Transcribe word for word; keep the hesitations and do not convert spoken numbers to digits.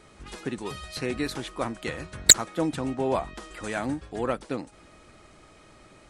그리고 세계 소식과 함께 각종 정보와 교양, 오락 등